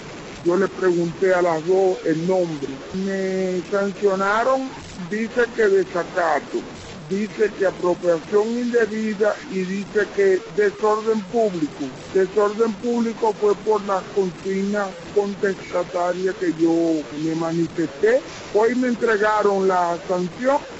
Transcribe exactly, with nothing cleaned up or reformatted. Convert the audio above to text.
Yo le pregunté a las dos el nombre. Me sancionaron, dice que desacato, dice que apropiación indebida y dice que desorden público. Desorden público fue por la consigna contestataria que yo me manifesté. Hoy me entregaron la sanción.